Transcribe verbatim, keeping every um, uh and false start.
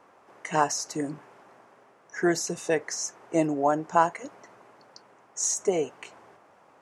Costume: crucifix in one pocket, stake